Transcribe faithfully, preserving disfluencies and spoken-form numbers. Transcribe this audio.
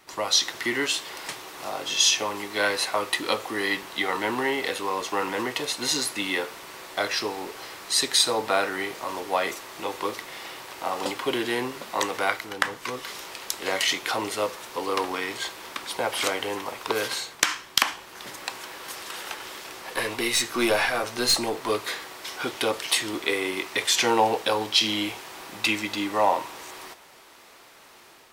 Frosty Computers. Uh, just showing you guys how to upgrade your memory as well as run memory tests. This is the uh, actual six cell battery on the white notebook. Uh, when you put it in on the back of the notebook, it actually comes up a little ways, snaps right in like this. And basically I have this notebook hooked up to a external L G D V D ROM.